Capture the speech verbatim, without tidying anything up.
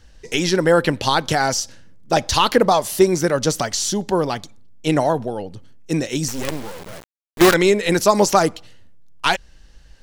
Asian American podcasts, like talking about things that are just like super like in our world, in the A Z N world. You know what I mean? And it's almost like I